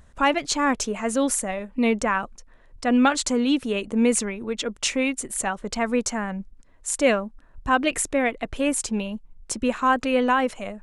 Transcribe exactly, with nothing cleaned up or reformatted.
Private charity has also, no doubt, done much to alleviate the misery which obtrudes itself at every turn. Still, public spirit appears to me to be hardly alive here.